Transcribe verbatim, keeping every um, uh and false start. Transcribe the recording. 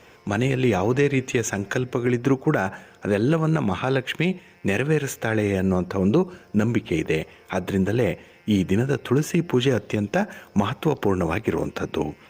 ಮನೆಯಲ್ಲಿ ಯಾವುದೇ ರೀತಿಯ ಸಂಕಲ್ಪಗಳಿದ್ರೂ ಕೂಡ ಅದೆಲ್ಲವನ್ನು ಮಹಾಲಕ್ಷ್ಮಿ ನೆರವೇರಿಸ್ತಾಳೆ ಅನ್ನುವಂಥ ಒಂದು ನಂಬಿಕೆ ಇದೆ. ಆದ್ದರಿಂದಲೇ ಈ ದಿನದ ತುಳಸಿ ಪೂಜೆ ಅತ್ಯಂತ ಮಹತ್ವಪೂರ್ಣವಾಗಿರುವಂಥದ್ದು.